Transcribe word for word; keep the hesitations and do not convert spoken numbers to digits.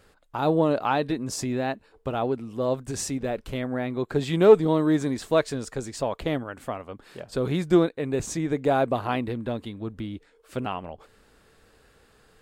I want. I didn't see that, but I would love to see that camera angle because you know the only reason he's flexing is because he saw a camera in front of him. Yeah. So he's doing, and to see the guy behind him dunking would be phenomenal.